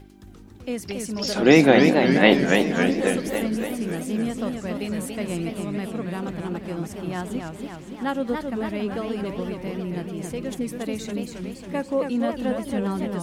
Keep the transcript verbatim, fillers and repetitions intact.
それ以外にないないないない。На земята от поединецка ја емитуваме програмата на македонски јазик. Народот Камерегал и неговите еминати и сегашни старешини, како и на традиционалните